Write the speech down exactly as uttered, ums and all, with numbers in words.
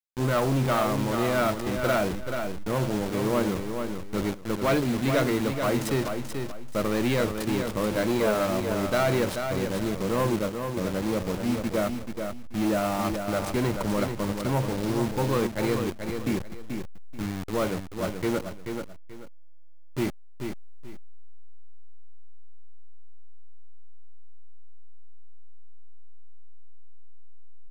una única moneda central, ¿no? Como que bueno, lo, que, lo cual implica que los países perderían su soberanía monetaria, su soberanía económica, su soberanía política, y las naciones como las conocemos como un poco dejarían de existir. Bueno, bueno, sí, sí, sí.